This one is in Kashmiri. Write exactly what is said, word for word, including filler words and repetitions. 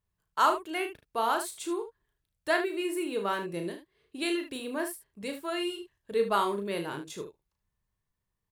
آؤٹ-لیٹ پاس چھُ تَمہِ وِزِ یِوان دِنہٕ ییٚلہِ ٹیٖمس دفٲعی رِباونٛڈ میلان چھُ۔